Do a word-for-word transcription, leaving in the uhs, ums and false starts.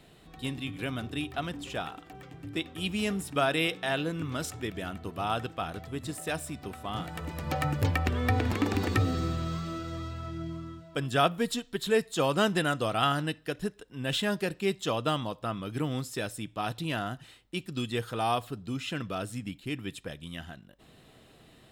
ਕੇਂਦਰੀ ਗ੍ਰਹਿ ਮੰਤਰੀ ਅਮਿਤ ਸ਼ਾਹ ਤੇ ਈਵੀਐਮਸ ਬਾਰੇ ਐਲਨ ਮਸਕ ਦੇ ਬਿਆਨ ਤੋਂ ਬਾਅਦ ਭਾਰਤ ਵਿੱਚ ਸਿਆਸੀ ਤੂਫਾਨ। ਪੰਜਾਬ ਵਿੱਚ ਪਿਛਲੇ ਚੌਦਾਂ ਦਿਨਾਂ ਦੌਰਾਨ ਕਥਿਤ ਨਸ਼ਿਆਂ ਕਰਕੇ ਚੌਦਾਂ ਮੌਤਾਂ ਮਗਰੋਂ ਸਿਆਸੀ ਪਾਰਟੀਆਂ ਇੱਕ ਦੂਜੇ ਖਿਲਾਫ ਦੂਸ਼ਣਬਾਜ਼ੀ ਦੀ ਖੇਡ ਵਿੱਚ ਪੈ ਗਈਆਂ ਹਨ।